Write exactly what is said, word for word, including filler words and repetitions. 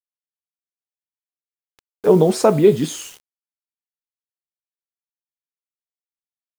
Eu não sabia disso.